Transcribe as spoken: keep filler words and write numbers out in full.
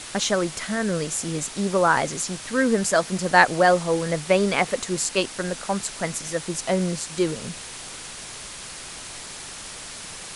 I shall eternally see his evil eyes as he threw himself into that well-hole in a vain effort to escape from the consequences of his own misdoing.